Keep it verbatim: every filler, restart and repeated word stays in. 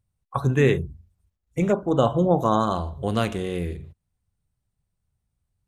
아, 근데 생각보다 홍어가 워낙에